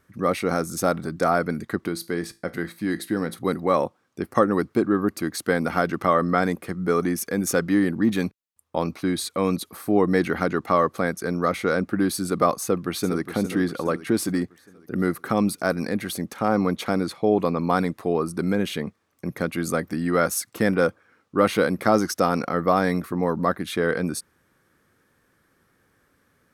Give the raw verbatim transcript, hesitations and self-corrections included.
Russia has decided to dive into the crypto space after a few experiments went well. They've partnered with BitRiver to expand the hydropower mining capabilities in the Siberian region. OnPlus owns four major hydropower plants in Russia and produces about seven percent of the country's electricity. The move comes at an interesting time when China's hold on the mining pool is diminishing, and countries like the U S, Canada, Russia, and Kazakhstan are vying for more market share in this.